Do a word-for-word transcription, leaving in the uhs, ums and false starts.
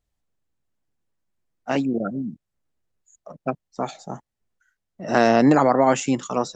ايوه ايوه، صح صح صح. آه نلعب أربعة وعشرين خلاص.